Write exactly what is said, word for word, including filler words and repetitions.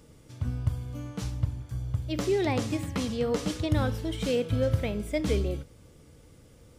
If you like this video, you can also share to your friends and relatives.